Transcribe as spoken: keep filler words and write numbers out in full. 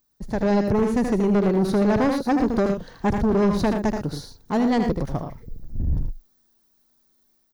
esta rueda de prensa cediéndole el uso de la voz al doctor Arturo Santa Cruz. Adelante, por favor.